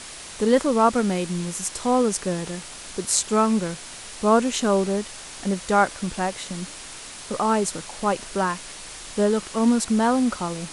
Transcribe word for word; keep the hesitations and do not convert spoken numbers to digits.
The little robber maiden was as tall as Gerda, but stronger, broader-shouldered, and of dark complexion. Her eyes were quite black. They looked almost melancholy,